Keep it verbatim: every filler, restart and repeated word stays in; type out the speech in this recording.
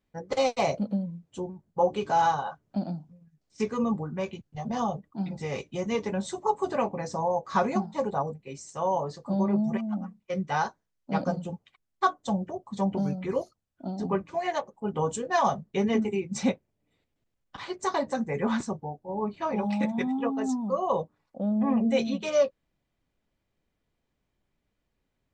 있는데 응, 응, 좀 먹이가 응, 응, 음, 지금은 뭘 먹이냐면 응, 이제 얘네들은 슈퍼푸드라고 그래서 가루 응, 형태로 나오는 게 있어. 그래서 그거를 물에다가 응, 갠다. 응, 약간 응, 좀 탑 정도? 그 정도 응, 물기로 응, 그걸 통에다 그걸 넣어주면 응. 얘네들이 이제 할짝할짝 내려와서 먹어. 혀 이렇게 어, 내밀어가지고. 음, 근데 어, 이게